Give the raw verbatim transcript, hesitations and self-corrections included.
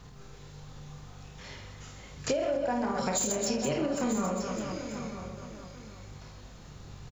Первый канал. Хочу найти первый канал.